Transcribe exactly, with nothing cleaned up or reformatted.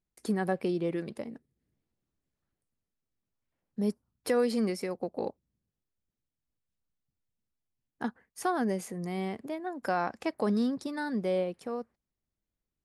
好きなだけ入れるみたいな。めっちゃ美味しいんですよ、ここ。あ、そうですね。で、なんか結構人気なんで、京